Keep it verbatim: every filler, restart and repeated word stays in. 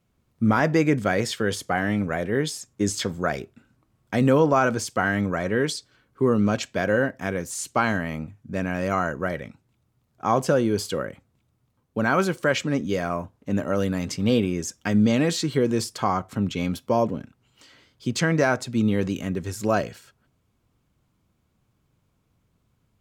My big advice for aspiring writers is to write. I know a lot of aspiring writers who are much better at aspiring than they are at writing. I'll tell you a story. When I was a freshman at Yale in the early nineteen eighties, I managed to hear this talk from James Baldwin. He turned out to be near the end of his life.